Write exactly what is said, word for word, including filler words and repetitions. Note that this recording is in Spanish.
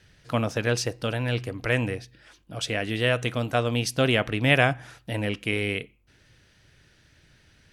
conocer el sector en el que emprendes. O sea, yo ya te he contado mi historia primera, en el que